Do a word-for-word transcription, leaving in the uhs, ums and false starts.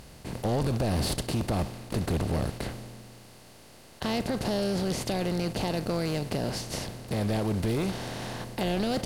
All the best. Keep up the good work. I propose we start a new category of ghosts. And that would be? I don't know what